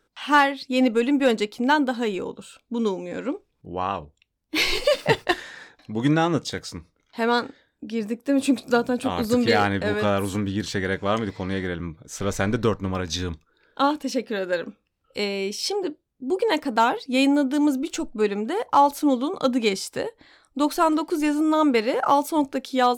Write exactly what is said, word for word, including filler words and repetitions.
her yeni bölüm bir öncekinden daha iyi olur. Bunu umuyorum. Wow. Bugün ne anlatacaksın? Hemen girdik değil mi? Çünkü zaten çok Artık uzun bir... Artık yani bu evet. kadar uzun bir girişe gerek var mıydı? Konuya girelim. Sıra sende dört numaracığım. Ah teşekkür ederim. Ee, şimdi bugüne kadar yayınladığımız birçok bölümde Altınoluk'un adı geçti. doksan dokuz yazından beri Altınoluk'taki yaz